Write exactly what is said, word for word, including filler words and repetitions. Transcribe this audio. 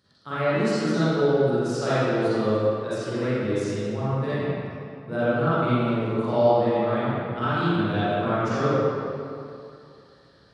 I at least resemble the disciples of Aesculapius in one thing, that of not being able to call a man my own, not even that of my betrothed.